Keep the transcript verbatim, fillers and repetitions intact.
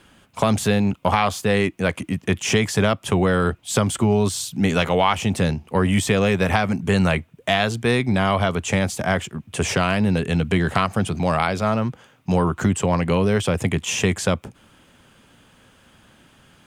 Clemson, Ohio State, like it, it shakes it up to where some schools, like a Washington or U C L A, that haven't been like as big, now have a chance to actually to shine in a, in a bigger conference with more eyes on them, more recruits will want to go there. So I think it shakes up